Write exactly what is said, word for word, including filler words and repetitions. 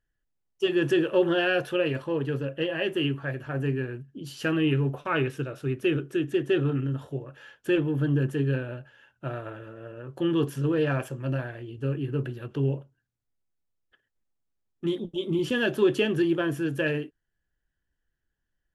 这个这个 OpenAI 出来以后，就是 A I 这一块，它这个相当于一个跨越式的，所以这这这这部分的火，这部分的这个呃工作职位啊什么的也都也都比较多。你你你现在做兼职一般是在